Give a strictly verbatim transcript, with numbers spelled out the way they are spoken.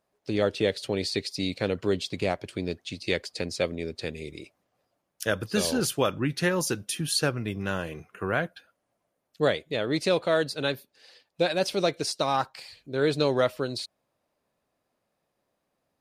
the R T X twenty sixty kind of bridged the gap between the G T X ten seventy and the ten eighty. Yeah, but this so, is what retails at two seventy-nine, correct? Right. Yeah, retail cards, and I've that, that's for like the stock. There is no reference